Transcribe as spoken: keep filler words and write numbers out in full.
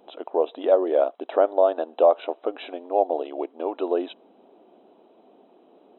across the area. The tram line and docks are functioning normally with no delays.